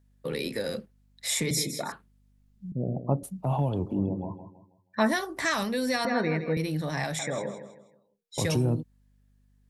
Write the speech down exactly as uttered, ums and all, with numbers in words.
有了一个学期吧。哦，啊，他后来有毕业吗？好像他好像就是要特别规定说还要修哦，修，就要